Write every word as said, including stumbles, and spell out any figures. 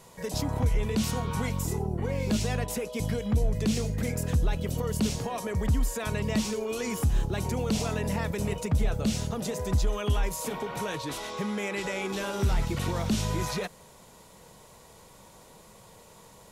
that you quitting in two weeks. Now that'll take your good mood to new peaks, like your first apartment when you signing that new lease. Like doing well and having it together. I'm just enjoying life's simple pleasures, and man, it ain't nothing like it, bruh. It's just